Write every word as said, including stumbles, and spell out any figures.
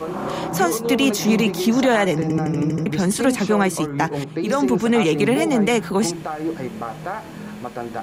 선수들이 주의를 기울여야 되는 변수로 작용할 수 있다. 이런 부분을 얘기를 했는데 그것이